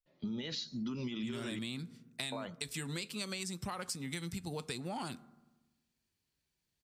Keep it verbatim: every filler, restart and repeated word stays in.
més d'un milió you know what I mean? And if you're making amazing products and you're giving people what they want,